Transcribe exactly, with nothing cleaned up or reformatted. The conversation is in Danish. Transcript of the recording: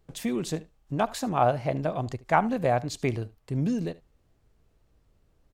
fortvivlelse nok så meget handler om det gamle verdensbillede, det middelalderlige